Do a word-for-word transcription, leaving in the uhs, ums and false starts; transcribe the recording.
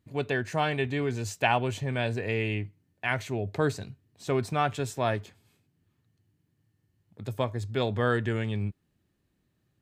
what they're trying to do is establish him as a actual person. So it's not just like, what the fuck is Bill Burr doing in